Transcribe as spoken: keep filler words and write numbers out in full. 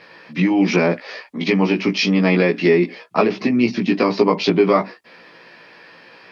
biurze, gdzie może czuć się nie najlepiej, ale w tym miejscu, gdzie ta osoba przebywa,